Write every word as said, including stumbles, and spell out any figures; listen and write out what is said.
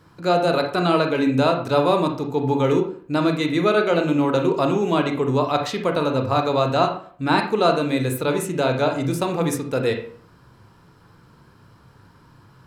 ಗಾದ ರಕ್ತನಾಳಗಳಿಂದ ದ್ರವ ಮತ್ತು ಕೊಬ್ಬುಗಳು ನಮಗೆ ವಿವರಗಳನ್ನು ನೋಡಲು ಅನುವು ಮಾಡಿಕೊಡುವ ಅಕ್ಷಿಪಟಲದ ಭಾಗವಾದ ಮ್ಯಾಕುಲಾದ ಮೇಲೆ ಸ್ರವಿಸಿದಾಗ ಇದು ಸಂಭವಿಸುತ್ತದೆ.